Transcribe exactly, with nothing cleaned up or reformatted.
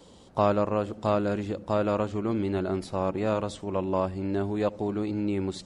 قال الرجل, قال, رجل قال رجل من الأنصار: يا رسول الله، إنه يقول إني مسلم